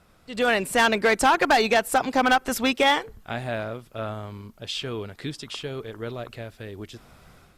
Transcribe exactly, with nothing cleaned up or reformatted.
You're doing and sounding great. Talk about it. You got something coming up this weekend? I have um, a show, an acoustic show at Red Light Cafe, which is